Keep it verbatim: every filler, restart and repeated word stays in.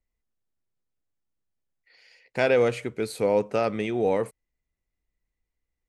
Cara, eu acho que o pessoal tá meio órfão